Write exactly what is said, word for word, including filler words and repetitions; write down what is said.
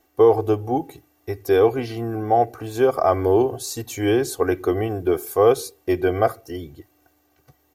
Port-de-Bouc était originellement plusieurs hameaux situés sur les communes de Fos et de Martigues.